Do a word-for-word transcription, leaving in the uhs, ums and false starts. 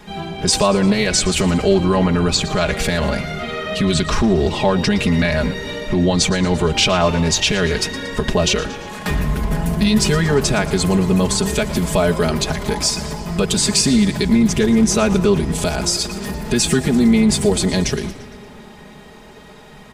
His father Gnaeus was from an old Roman aristocratic family. He was a cruel, hard-drinking man who once ran over a child in his chariot for pleasure. The interior attack is one of the most effective fireground tactics, but to succeed, it means getting inside the building fast. This frequently means forcing entry.